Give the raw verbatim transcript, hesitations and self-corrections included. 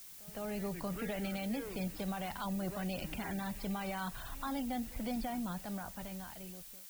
တော်ရီကိုကွန်ပျူတာအနေနဲ့နှစ်စဉ်ကျင်းပတဲ့အောင်မွေးပွဲနေ့အခမ်းအနားကျင်းပရာအာလင်တန်စတင်ချိုင်းမှာသမ္မတဘိုင်ဒန်ကအဲဒီလိုပြော